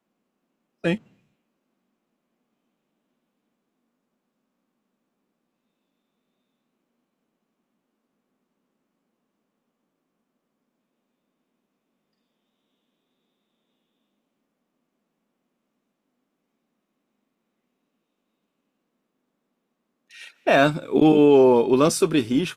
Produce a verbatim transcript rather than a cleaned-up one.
Sim. É, o, o lance sobre risco.